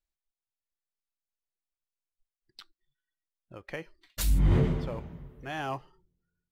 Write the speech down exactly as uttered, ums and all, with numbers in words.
Okay, so now